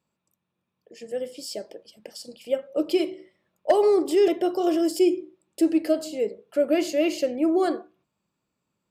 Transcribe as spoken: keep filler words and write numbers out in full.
Je vérifie s'il n'y a, a personne qui vient. Ok. Oh mon dieu, j'ai pas encore réussi. To be continued. Congratulations, you won.